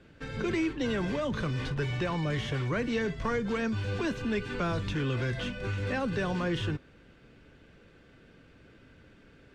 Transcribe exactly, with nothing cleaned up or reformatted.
Good evening and welcome to the Dalmatian Radio Program with Nick Bartulovich. Our Dalmatian